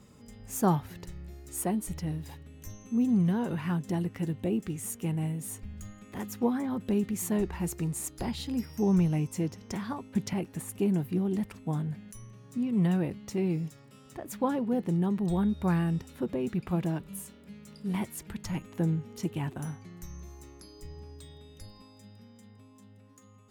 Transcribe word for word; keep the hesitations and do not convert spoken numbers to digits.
Soft, sensitive. We know how delicate a baby's skin is. That's why our baby soap has been specially formulated to help protect the skin of your little one. You know it too. That's why we're the number one brand for baby products. Let's protect them together.